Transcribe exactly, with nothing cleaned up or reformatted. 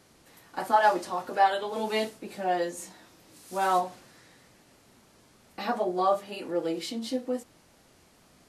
I thought I would talk about it a little bit because, well, I have a love-hate relationship with it.